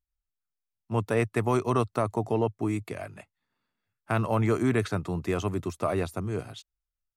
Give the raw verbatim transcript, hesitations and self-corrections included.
Mutta ette voi odottaa koko loppuikäänne. Hän on jo yhdeksän tuntia sovitusta ajasta myöhässä.